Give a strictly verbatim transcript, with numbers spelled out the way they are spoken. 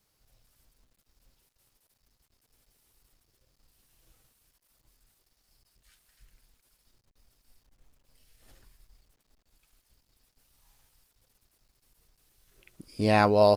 Yeah, well,